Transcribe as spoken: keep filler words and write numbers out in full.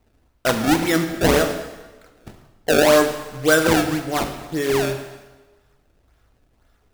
a medium foil, or whether you want to